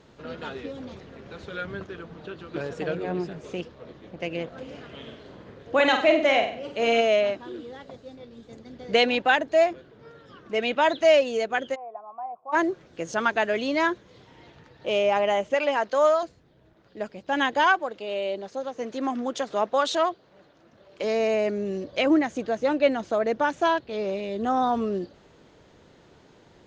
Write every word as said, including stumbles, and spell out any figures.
No hay nadie. Está solamente los muchachos que decir algo. Sí. Bueno, gente, eh, de mi parte, de mi parte y de parte de la mamá de Juan, que se llama Carolina, eh, agradecerles a todos los que están acá porque nosotros sentimos mucho su apoyo. Eh, es una situación que nos sobrepasa, que no...